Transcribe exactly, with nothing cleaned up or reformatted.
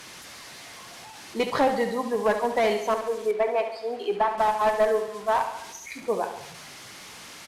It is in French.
L'épreuve de double voit quant à elle s'imposer Vania King et Barbara Zavlova-Strýcová.